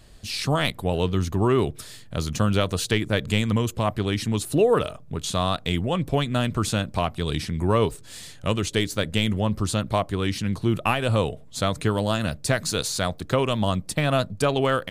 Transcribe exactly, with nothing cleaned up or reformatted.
shrank while others grew. As it turns out, the state that gained the most population was Florida, which saw a one point nine percent population growth. Other states that gained one percent population include Idaho, South Carolina, Texas, South Dakota, Montana, Delaware,